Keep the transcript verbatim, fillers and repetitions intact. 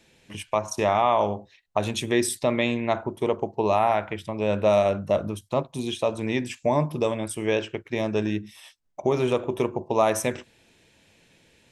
espacial. A gente vê isso também na cultura popular, a questão da, da, da- dos, tanto dos Estados Unidos quanto da União Soviética criando ali coisas da cultura popular e sempre